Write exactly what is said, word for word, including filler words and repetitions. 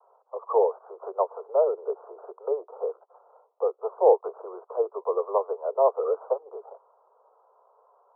Of course, she could not have known that she should meet him, but the thought that she was capable of loving another offended him.